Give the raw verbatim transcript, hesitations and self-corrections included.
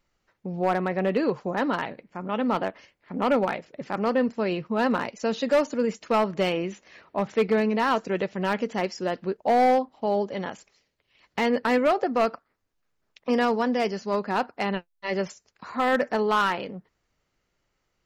What am I going to do? Who am I? If I'm not a mother, if I'm not a wife, if I'm not an employee, who am I? So she goes through these twelve days of figuring it out through different archetypes so that we all hold in us. And I wrote the book, you know, one day I just woke up and I just heard a line